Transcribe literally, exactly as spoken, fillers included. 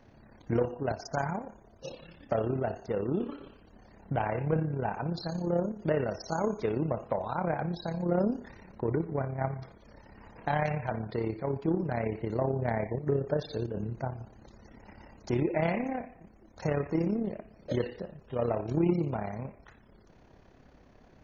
Lục là sáu, tự là chữ, đại minh là ánh sáng lớn. Đây là sáu chữ mà tỏa ra ánh sáng lớn của Đức Quan Âm. Ai hành trì câu chú này thì lâu ngày cũng đưa tới sự định tâm. Chữ án theo tiếng dịch gọi là quy mạng.